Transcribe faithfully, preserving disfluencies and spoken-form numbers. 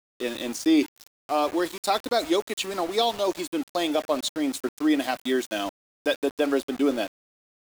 in, in C, uh, where he talked about Jokic. You know, we all know he's been playing up on screens for three and a half years now, that, that Denver's been doing that.